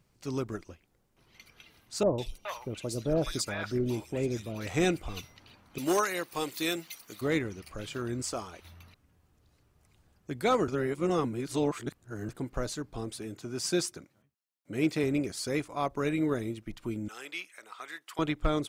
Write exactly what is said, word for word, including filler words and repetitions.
deliberately. So, just like a basketball being inflated by a hand pump, the more air pumped in, the greater the pressure inside. The governor of an absorption turns compressor pumps into the system, maintaining a safe operating range between ninety and one hundred twenty pounds